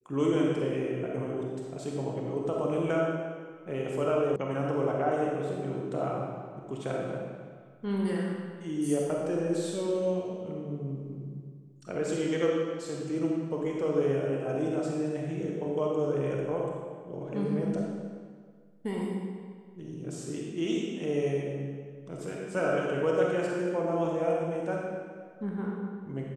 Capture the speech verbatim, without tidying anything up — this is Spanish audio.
incluyo entre las que me gustan. Así como que me gusta ponerla eh, fuera de caminando por la calle, pero sí me gusta escucharla. Ya. Y aparte de eso, mm, a veces que quiero sentir un poquito de adrenalina, así de energía, y pongo algo de rock o heavy Ujú. metal Sí. y así. Y, eh, no sé, o sea, recuerda que hace tiempo hablamos de anime y tal. Ajá. Me